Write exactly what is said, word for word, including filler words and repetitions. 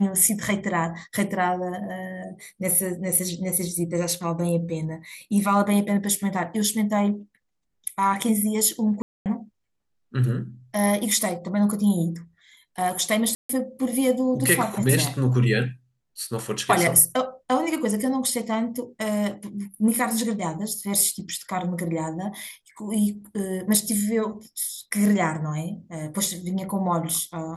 sido reiterada, reiterada ah, nessa- nessas, nessas visitas, acho que vale bem a pena. E vale bem a pena para experimentar. Eu experimentei há quinze dias um coreano, Uhum. ah, e gostei, também nunca tinha ido. Ah, gostei, mas foi por via do, O do que é que Fortnite, comeste né? no coreano? Se não for Olha, descrição. a, a única coisa que eu não gostei tanto, ah, comi carnes grelhadas, diversos tipos de carne grelhada, e, co- e, eh, mas tive eu que grelhar, não é? Ah, depois vinha com molhos.